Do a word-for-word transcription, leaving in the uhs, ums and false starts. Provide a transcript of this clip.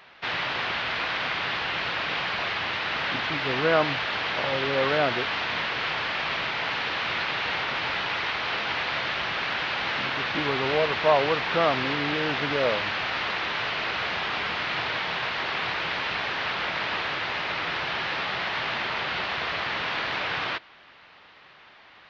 You see the rim all the way around it. You can see where the waterfall would have come many years ago.